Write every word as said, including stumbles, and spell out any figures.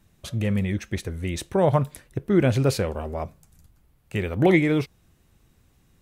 Gemini yksi piste viisi Prohon ja pyydän siltä seuraavaa. Kirjoita blogikirjoitus.